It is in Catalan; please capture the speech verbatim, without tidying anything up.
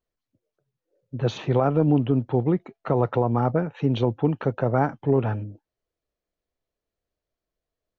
Desfilà damunt d'un públic que l'aclamava fins al punt que acabà plorant.